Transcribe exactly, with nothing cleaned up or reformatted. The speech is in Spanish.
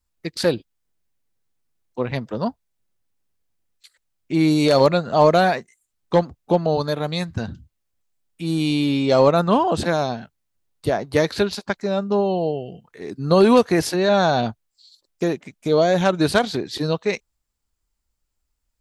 Excel, por ejemplo, ¿no? Y ahora, ahora com- como una herramienta. Y ahora no, o sea, ya, ya Excel se está quedando, eh, no digo que sea, que, que- que va a dejar de usarse, sino que